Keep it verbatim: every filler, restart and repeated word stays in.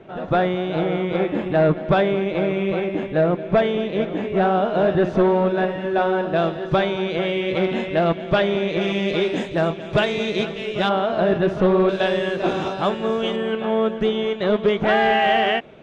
लब्बैक लब्बैक लब्बैक या रसूल अल्लाह लब्बैक लब्बैक लब्बैक या रसूल अल्लाह हम इल्म दीन भी है।